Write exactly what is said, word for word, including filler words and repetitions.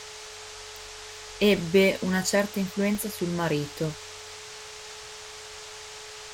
Ebbe una certa influenza sul marito.